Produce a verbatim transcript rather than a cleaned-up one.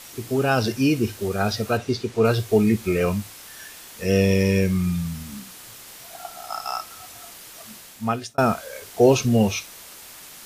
και κουράζει, ήδη έχει κουράσει, απλά αρχίζει και κουράζει πολύ πλέον. Ε, μάλιστα κόσμος